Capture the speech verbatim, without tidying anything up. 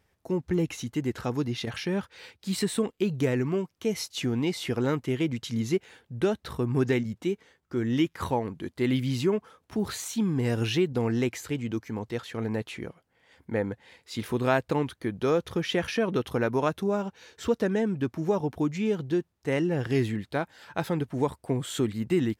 complexité des travaux des chercheurs qui se sont également questionnés sur l'intérêt d'utiliser d'autres modalités que l'écran de télévision pour s'immerger dans l'extrait du documentaire sur la nature. Même s'il faudra attendre que d'autres chercheurs, d'autres laboratoires soient à même de pouvoir reproduire de tels résultats afin de pouvoir consolider les